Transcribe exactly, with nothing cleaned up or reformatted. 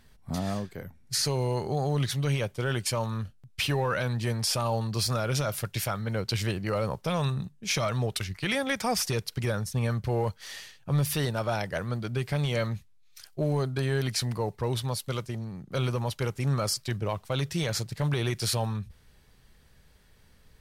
Ah, okay. Så, och, och liksom då heter det liksom Pure Engine Sound och så är det så här fyrtiofem minuters video eller något där han kör motorcykel enligt hastighetsbegränsningen på ja, men fina vägar. Men det, det kan ge, och det är ju liksom GoPro som har spelat in, eller de har spelat in med så typ bra kvalitet, så att det kan bli lite som